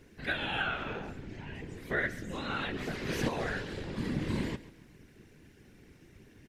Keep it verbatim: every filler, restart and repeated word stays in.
First one, score.